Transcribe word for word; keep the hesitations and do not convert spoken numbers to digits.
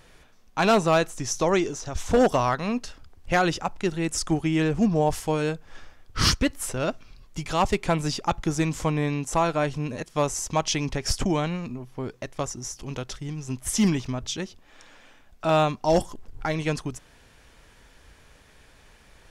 Einerseits, die Story ist hervorragend, herrlich abgedreht, skurril, humorvoll, spitze. Die Grafik kann sich, abgesehen von den zahlreichen etwas matschigen Texturen, obwohl etwas ist untertrieben, sind ziemlich matschig, ähm, auch eigentlich ganz gut